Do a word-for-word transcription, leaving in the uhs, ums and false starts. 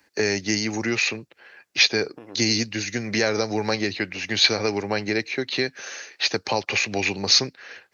e, geyiği vuruyorsun. İşte hı hı. geyiği düzgün bir yerden vurman gerekiyor. Düzgün silahla vurman gerekiyor ki işte paltosu bozulmasın.